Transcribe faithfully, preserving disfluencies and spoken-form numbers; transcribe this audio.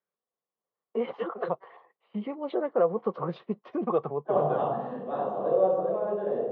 え、なんか、ひげもじゃないからもっと年いってんのかと思ってましたよ。まあ、それはそれはあれじゃないです